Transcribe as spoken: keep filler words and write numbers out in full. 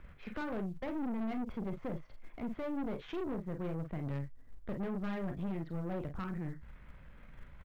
She followed, begging the men to desist, and saying that she was the real offender, but no violent hands were laid upon her.